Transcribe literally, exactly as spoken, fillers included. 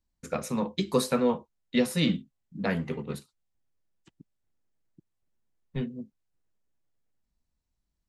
ですか？そのいっこ下の安いラインってことですか？うん